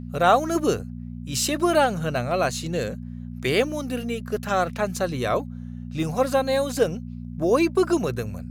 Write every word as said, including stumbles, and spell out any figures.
रावनोबो इसेबो रां होनाङालासिनो बे मन्दिरनि गोथार थानसालियाव लिंहरजानायाव जों बयबो गोमोदोंमोन!